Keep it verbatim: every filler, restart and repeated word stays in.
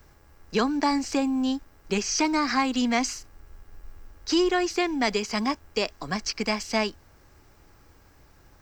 よんばん線に列車が入ります。黄色い線まで下がってお待ちください。